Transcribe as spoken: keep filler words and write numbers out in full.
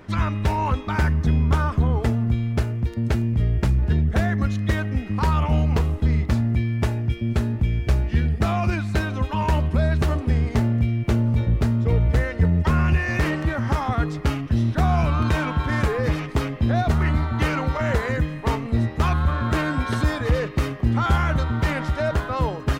I'm going back to my home. The pavement's getting hot on my feet. You know this is the wrong place for me. So can you find it in your heart to show a little pity? Help me get away from this suffering city. I'm tired of being stepped on.